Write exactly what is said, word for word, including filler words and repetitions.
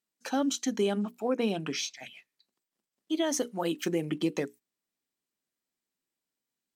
comes to them before they understand. He doesn't wait for them to get their